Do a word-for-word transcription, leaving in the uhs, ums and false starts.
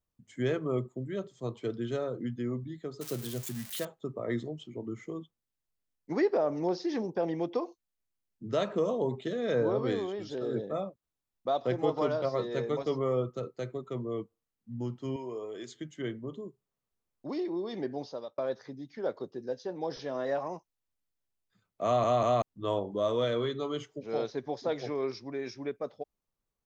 Tu aimes, heu, conduire? Enfin, tu as déjà eu des hobbies comme ça? Tu as déjà fait du kart, par exemple, ce genre de choses? Oui, bah, moi aussi, j'ai mon permis moto. D'accord, OK. Oui, Ah oui, mais oui, je oui, ne savais j'ai. pas. Bah T'as après, moi, quoi comme voilà, para tu c'est quoi moi. comme, heu, tu tu quoi comme, heu, moto, heu? Est-ce que tu as une moto? Oui, oui, oui, mais bon, ça va paraître ridicule à côté de la tienne. Moi, j'ai un R un. Ah, ah, ah! Non, bah, ouais, oui, non, mais je Je, comprends, c'est pour je ça que comprends. je, je voulais, je voulais pas trop.